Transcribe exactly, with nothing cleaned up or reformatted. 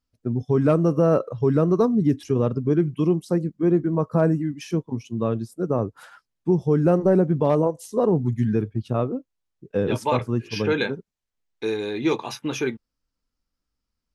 İşte bu Hollanda'da Hollanda'dan mı getiriyorlardı? Böyle bir durum sanki böyle bir makale gibi bir şey okumuştum daha öncesinde de abi. Bu Hollanda'yla bir bağlantısı var mı bu gülleri peki abi? Ee, Ya var Isparta'daki olan şöyle, gülleri. e, yok aslında şöyle